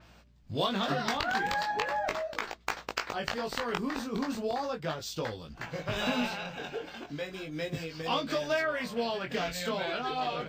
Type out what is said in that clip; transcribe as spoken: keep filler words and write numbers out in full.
one hundred monkeys. I feel sorry. Whose whose wallet got stolen? many, many, many. Uncle Larry's wallet got stolen. Oh.